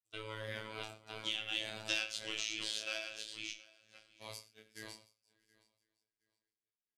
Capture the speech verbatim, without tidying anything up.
Yeah, like, that's what she said.